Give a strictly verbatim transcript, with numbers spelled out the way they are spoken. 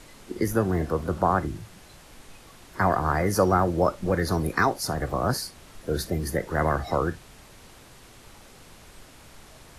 is the lamp of the body. Our eyes allow what, what is on the outside of us, those things that grab our heart,